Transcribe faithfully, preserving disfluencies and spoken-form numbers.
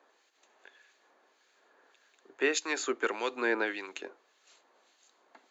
песни супермодные новинки